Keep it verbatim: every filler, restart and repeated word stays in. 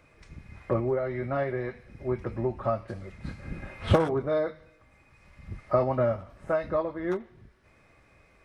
but we are united with the blue continent. So with that, I want to thank all of you.